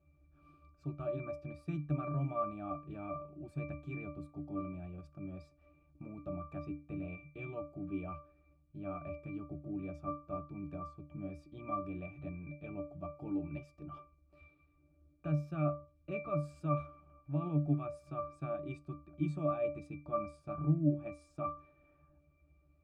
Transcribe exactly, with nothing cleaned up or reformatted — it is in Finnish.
Sulta on ilmestynyt seitsemän romaania ja useita kirjoituskokoelmia, joista myös muutama käsittelee elokuvia. Ja ehkä joku kuulija saattaa tuntea sut myös Image-lehden elokuvakolumnistina. Tässä ekassa valokuvassa sä istut isoäitisi kanssa ruuhessa.